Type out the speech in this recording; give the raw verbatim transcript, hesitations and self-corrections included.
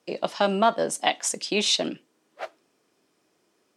of her mother's execution.